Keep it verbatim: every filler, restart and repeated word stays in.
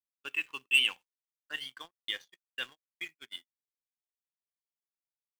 doit être brillant, indiquant qu'il y a suffisamment d'huile d'olive.